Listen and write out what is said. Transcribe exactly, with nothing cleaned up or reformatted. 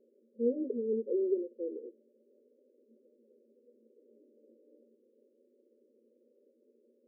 How many times are you going to kill me?